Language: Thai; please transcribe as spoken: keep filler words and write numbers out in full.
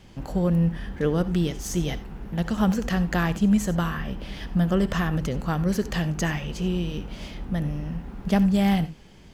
คนหรือว่าเบียดเสียดแล้วก็ความรู้สึกทางกายที่ไม่สบายมันก็เลยพามาถึงความรู้สึกทางใจที่มันย่ำแย่